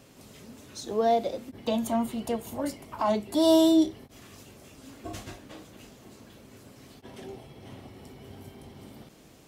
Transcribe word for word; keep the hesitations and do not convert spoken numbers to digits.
Sweated. Atenção, fica forte. Aqui.